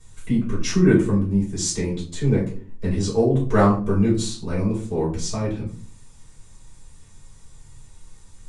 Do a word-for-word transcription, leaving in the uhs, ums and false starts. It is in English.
Feet protruded from beneath his stained tunic, and his old brown burnous lay on the floor beside him.